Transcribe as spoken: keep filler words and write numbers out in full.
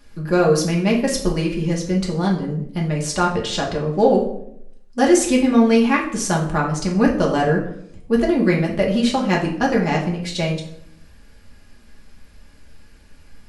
who goes may make us believe he has been to London, and may stop at Chateau Vaux. Let us give him only half the sum promised him with the letter, with an agreement that he shall have the other half in exchange